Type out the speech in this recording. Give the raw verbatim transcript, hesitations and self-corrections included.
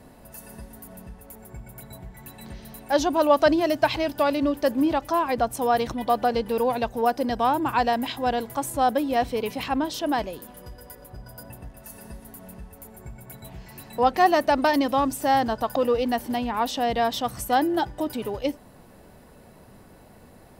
الجبهة الوطنية للتحرير تعلن تدمير قاعدة صواريخ مضادة للدروع لقوات النظام على محور القصابية في ريف حماة الشمالي. وكالة أنباء نظام سانا تقول إن اثني عشر شخصا قتلوا